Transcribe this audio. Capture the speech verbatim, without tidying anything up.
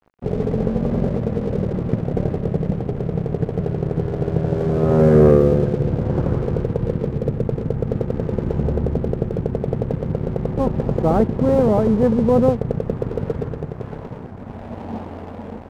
Fuck's sake, where is everybody?